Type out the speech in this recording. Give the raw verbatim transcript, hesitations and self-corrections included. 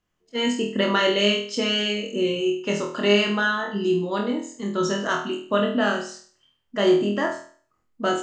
Y crema de leche, eh, queso crema, limones. Entonces apli- pones las galletitas, vas